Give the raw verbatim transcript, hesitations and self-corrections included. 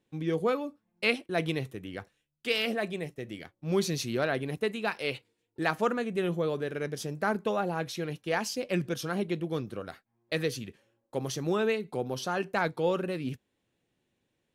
un videojuego es la kinestética. ¿Qué es la kinestética? Muy sencillo, ¿vale? La kinestética es la forma que tiene el juego de representar todas las acciones que hace el personaje que tú controlas. Es decir, cómo se mueve, cómo salta, corre, dispara.